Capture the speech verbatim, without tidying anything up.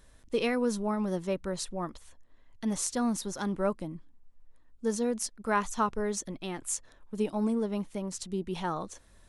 The air was warm with a vaporous warmth, and the stillness was unbroken. Lizards, grasshoppers, and ants were the only living things to be beheld.